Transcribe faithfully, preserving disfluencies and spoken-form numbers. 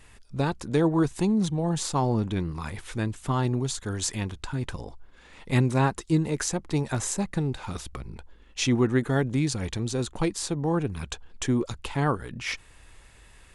that there were things more solid in life than fine whiskers and a title, and that in accepting a second husband she would regard these items as quite subordinate to a carriage.